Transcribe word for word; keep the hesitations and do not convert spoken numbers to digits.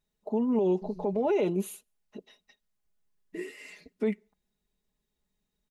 louco como eles. Por-